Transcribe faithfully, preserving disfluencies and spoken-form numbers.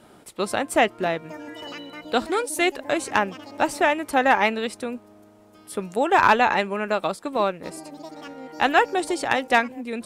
Es bloß ein Zelt bleiben. Doch nun seht euch an, was für eine tolle Einrichtung zum Wohle aller Einwohner daraus geworden ist. Erneut möchte ich allen danken, die uns